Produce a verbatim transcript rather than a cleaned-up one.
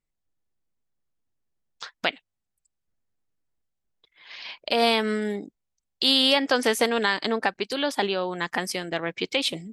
Bueno, em, y entonces en una, en un capítulo salió una canción de Reputation.